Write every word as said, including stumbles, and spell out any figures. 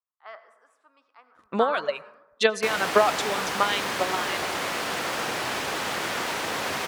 Morley, Josiana brought to one's mind the line,